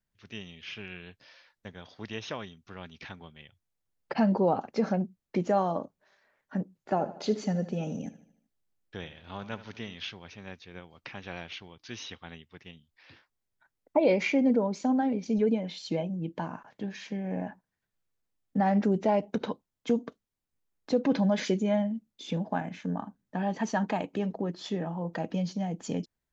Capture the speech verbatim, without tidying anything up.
一部电影是那个《蝴蝶效应》，不知道你看过没有？看过，就很比较很早之前的电影。对，然后那部电影是我现在觉得我看下来是我最喜欢的一部电影。它也是那种相当于是有点悬疑吧，就是男主在不同就不就不同的时间循环是吗？当然他想改变过去，然后改变现在的结局。